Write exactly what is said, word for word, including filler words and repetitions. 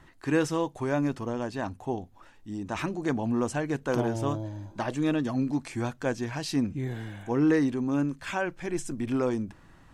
그래서 고향에 돌아가지 않고 이 나 한국에 머물러 살겠다 그래서 어. 나중에는 영국 귀화까지 하신 예. 원래 이름은 칼 페리스 밀러인데